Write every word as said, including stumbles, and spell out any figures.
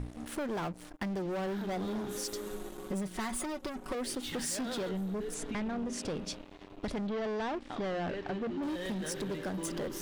for love and the world well lost is a fascinating course of procedure in books and on the stage, but in real life there are a good many things to be considered.